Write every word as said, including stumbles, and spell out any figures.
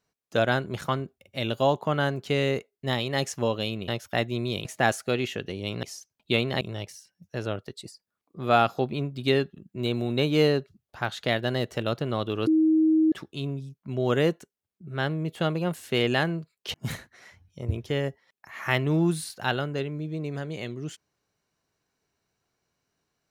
دارن میخوان القا کنن که نه این عکس واقعی نیست، این عکس قدیمیه، این عکس دستکاری شده، یا این عکس یا این عکس هزار تا چیز. و خب این دیگه نمونه پخش کردن اطلاعات نادرست. تو این مورد من میتونم بگم فعلا یعنی که هنوز الان داریم میبینیم همین امروز